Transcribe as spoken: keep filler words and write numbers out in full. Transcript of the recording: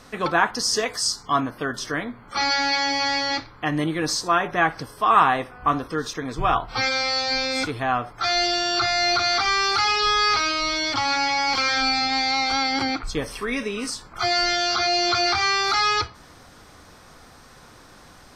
You're going to go back to six on the third string, and then you're going to slide back to five on the third string as well. So you have so you have three of these.